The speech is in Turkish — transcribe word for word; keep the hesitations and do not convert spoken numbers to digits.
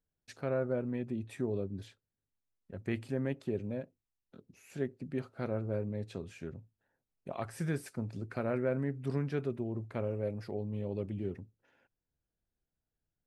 karar vermeye de itiyor olabilir. Ya beklemek yerine e, sürekli bir karar vermeye çalışıyorum. Ya aksi de sıkıntılı. Karar vermeyip durunca da doğru bir karar vermiş olmaya olabiliyorum.